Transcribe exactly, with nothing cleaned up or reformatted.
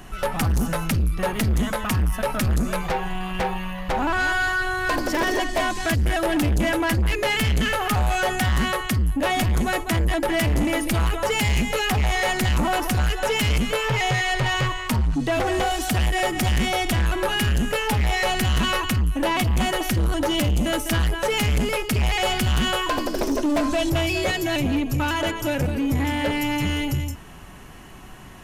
पास metre में पास करनी है। हाँ चल का पटे उनके मन में न होला, गए वतन प्रेमी सोचे कहेला हो सोचे कहेला, डबलो सर जाए रामा कहेला, राइटर सुजीत सच्चे लिखेला, डूबे नैया नहीं पार कर दी है।